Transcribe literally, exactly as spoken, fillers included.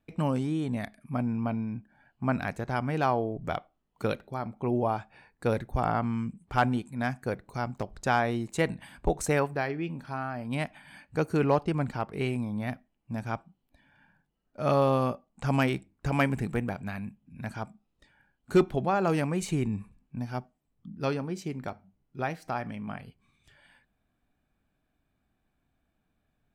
เทคโนโลยีเนี่ยมันมันมันอาจจะทำให้เราแบบเกิดความกลัวเกิดความพานิคนะเกิดความตกใจเช่นพวก self driving car อย่างเงี้ยก็คือรถที่มันขับเองอย่างเงี้ยนะครับเอ่อทำไมทำไมมันถึงเป็นแบบนั้นนะครับคือผมว่าเรายังไม่ชินนะครับเรายังไม่ชินกับไลฟ์สไตล์ใหม่